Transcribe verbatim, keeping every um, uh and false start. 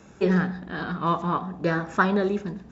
ya uh or or their finally fin~